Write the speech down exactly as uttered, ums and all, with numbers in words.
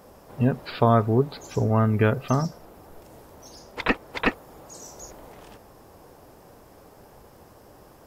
Yep, five wood for one goat farm.